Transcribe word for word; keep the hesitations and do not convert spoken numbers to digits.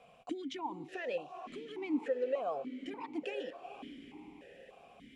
Call John, Fanny. Call them in from the mill. They're at the gate.